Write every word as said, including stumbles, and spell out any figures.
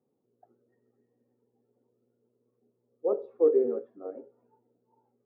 What's for dinner tonight?